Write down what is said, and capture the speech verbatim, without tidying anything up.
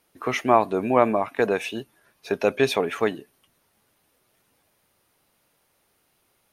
Le cauchemar de Mouammar Kadhafi s'est tapé sur les foyers.